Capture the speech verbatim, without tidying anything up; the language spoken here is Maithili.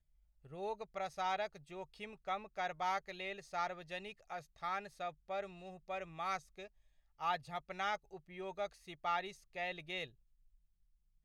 रोग प्रसारक जोखिम कम करबाक लेल सार्वजनिक स्थानसभपर मुँहपर मास्क आ झँपनाक उपयोगक सिपारिस कयल गेल।